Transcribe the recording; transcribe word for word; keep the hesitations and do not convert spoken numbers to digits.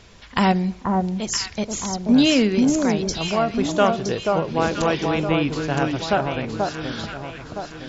Um, um, it's it's um, new, it's new. Great. And why have we started it? Why, why do we need to have such things?